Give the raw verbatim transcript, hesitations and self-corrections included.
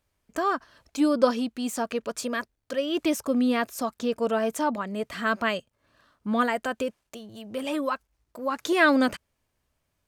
त त्यो दही पिइसकेपछि मात्रै त्यसको मियाद सकिएको रहेछ भन्ने थाहा पाएँ। मलाई त त्यतिबेलै वाकवाकी आउन था